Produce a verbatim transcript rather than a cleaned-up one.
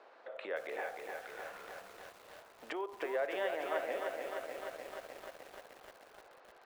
किया गया। जो तैयारियां यहाँ हैं